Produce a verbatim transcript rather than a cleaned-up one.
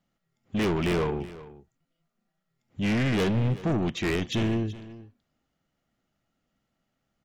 六六，愚人不觉知。